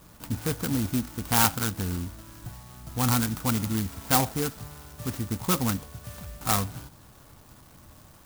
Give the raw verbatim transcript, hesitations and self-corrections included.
consistently heats the catheter to one hundred twenty degrees Celsius, which is equivalent of